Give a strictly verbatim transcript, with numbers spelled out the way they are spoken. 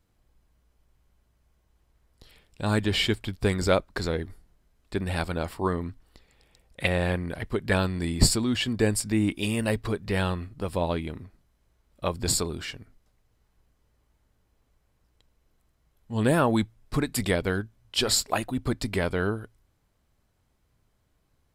Now I just shifted things up because I didn't have enough room, and I put down the solution density and I put down the volume of the solution. Well, now we put it together just like we put together